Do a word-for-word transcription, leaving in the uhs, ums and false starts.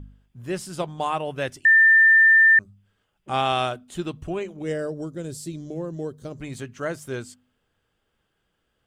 this is a model that's uh, to the point where we're going to see more and more companies address this.